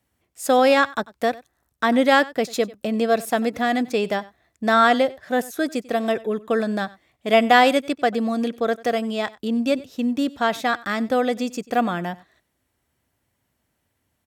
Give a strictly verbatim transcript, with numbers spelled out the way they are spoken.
soya Akhtar, Anurag Kashyap എന്നിവർ സംവിധാനം ചെയ്ത നാല് ഹ്രസ്വചിത്രങ്ങൾ ഉൾക്കൊള്ളുന്ന രണ്ടായിരത്തിപതിമൂന്നിൽ പുറത്തിറങ്ങിയ ഇന്ത്യൻ ഹിന്ദി ഭാഷാ ആന്തോളജി ചിത്രമാണ്